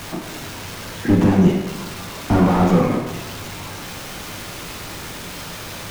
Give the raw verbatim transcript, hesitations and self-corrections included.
Le dernier, un brave homme.